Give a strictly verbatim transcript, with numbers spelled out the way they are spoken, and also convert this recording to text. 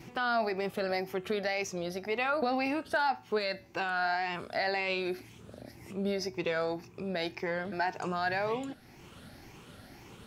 Uh, we've been filming for three days a music video. Well, we hooked up with uh, L A music video maker Matt Amado.